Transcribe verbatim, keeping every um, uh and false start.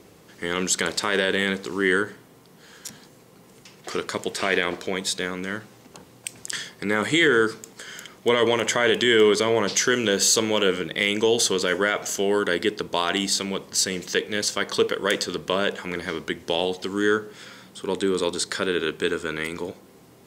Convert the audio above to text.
And I'm just going to tie that in at the rear. Put a couple tie down points down there. And now here, what I want to try to do is I want to trim this somewhat of an angle, so as I wrap forward I get the body somewhat the same thickness. If I clip it right to the butt, I'm going to have a big ball at the rear. So what I'll do is I'll just cut it at a bit of an angle.